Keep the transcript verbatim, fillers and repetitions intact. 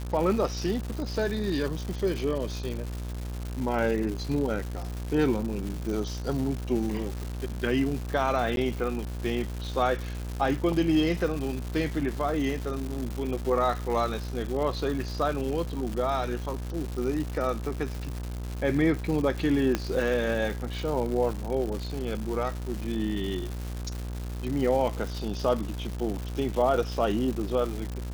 falando assim, puta série arroz com feijão, assim, né? Mas não é, cara. Pelo amor de Deus, é muito louco. Daí um cara entra no tempo, sai. Aí quando ele entra no tempo, ele vai e entra no, no buraco lá nesse negócio, aí ele sai num outro lugar, ele fala, puta, daí, cara, então quer dizer que é meio que um daqueles, é, como chama? Wormhole, assim, é buraco de, de minhoca, assim, sabe? Que tipo, que tem várias saídas, várias...